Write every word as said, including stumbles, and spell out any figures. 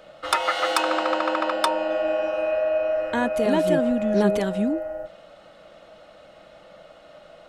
Interview. L'interview du jour. L'interview